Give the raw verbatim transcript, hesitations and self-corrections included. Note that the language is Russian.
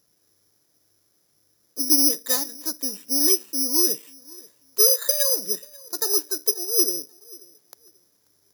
Мне кажется, ты их не насилуешь. Ты их любишь, потому что ты гей.